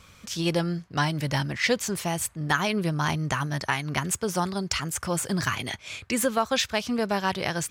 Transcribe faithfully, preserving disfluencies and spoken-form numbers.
Jedem meinen wir damit Schützenfest. Nein, wir meinen damit einen ganz besonderen Tanzkurs in Rheine. Diese Woche sprechen wir bei Radio R S